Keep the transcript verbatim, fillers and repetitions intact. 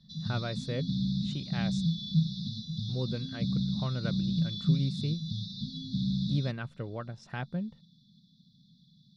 "Have I said?" she asked. "More than I could honorably and truly say? Even after what has happened?"